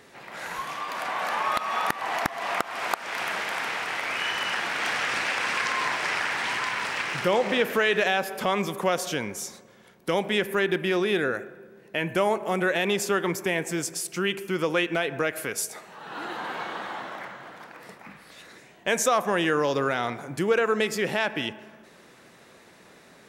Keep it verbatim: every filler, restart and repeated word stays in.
Don't be afraid to ask tons of questions. Don't be afraid to be a leader. And don't, under any circumstances, streak through the late night breakfast. And sophomore year rolled around. Do whatever makes you happy.